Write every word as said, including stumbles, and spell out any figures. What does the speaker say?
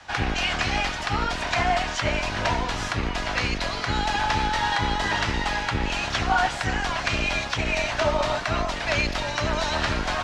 İki varsın iki doğdun Beytullah.